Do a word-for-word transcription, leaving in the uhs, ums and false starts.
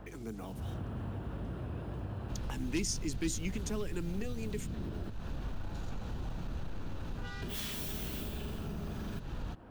in the novel. And this is basically, you can tell it in a million different...